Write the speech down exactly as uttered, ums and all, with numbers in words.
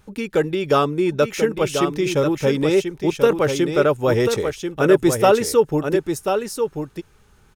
કંડી ગામની દક્ષિણ પશ્ચિમથી શરૂ થઈને ઉત્તર પશ્ચિમ તરફ વહે છે અને પિસ્તાલીસો ફૂટથી પિસ્તાલીસો ફૂટથી